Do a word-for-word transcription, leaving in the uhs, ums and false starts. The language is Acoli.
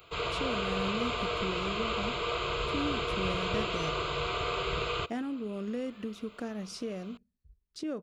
Atye ka neno lee kitweyo woko ki ocwer adada en olwongo lee ducu karacel ci